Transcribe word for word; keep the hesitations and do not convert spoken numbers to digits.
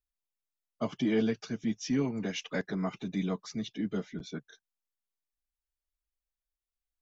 Auch die Elektrifizierung der Strecke machte die Loks nicht überflüssig.